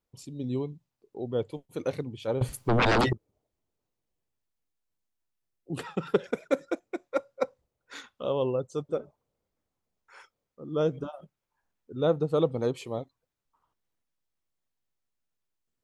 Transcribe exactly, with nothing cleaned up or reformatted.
خمسين مليون وبعتوه في الاخر مش عارف بمليون. اه والله تصدق. والله ده اللاعب ده فعلا ما لعبش معاك.